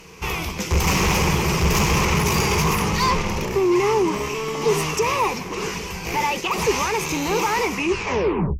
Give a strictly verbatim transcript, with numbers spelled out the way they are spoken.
Oh no, he's dead. But I guess he wants us to move on and be...